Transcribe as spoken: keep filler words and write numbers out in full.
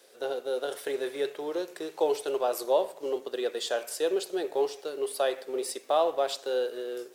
da, da, da referida viatura, que consta no Basegov, como não poderia deixar de ser, mas também consta no site municipal. Basta uh,